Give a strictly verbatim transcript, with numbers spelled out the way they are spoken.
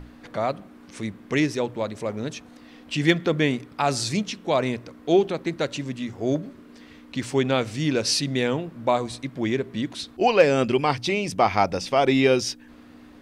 Fui preso e autuado em flagrante. Tivemos também, às vinte e quarenta, outra tentativa de roubo, que foi na Vila Simeão, bairros Ipueira, Picos. O Leandro Martins Barradas Farias